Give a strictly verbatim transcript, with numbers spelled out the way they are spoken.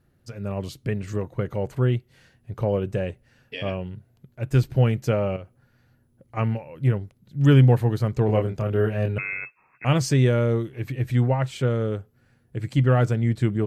and then I'll just binge real quick all three and call it a day. Yeah. Um, at this point, uh, I'm you know really more focused on Thor: Love and Thunder, and honestly, uh, if if you watch, uh, if you keep your eyes on YouTube, you'll